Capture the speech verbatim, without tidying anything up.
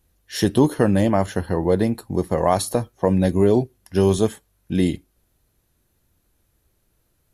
She took her name after her wedding with a Rasta from Negril, Joseph Lee.